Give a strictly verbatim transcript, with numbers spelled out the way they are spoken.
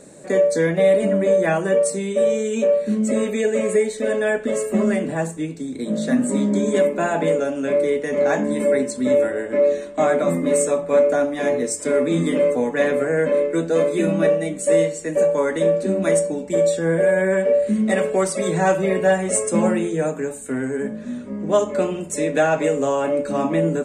Journey in reality, civilization are peaceful and has beauty. Ancient city of Babylon located at Euphrates River, heart of Mesopotamia, history and forever, root of human existence according to my school teacher. And of course we have here the historiographer. Welcome to Babylon, come and look.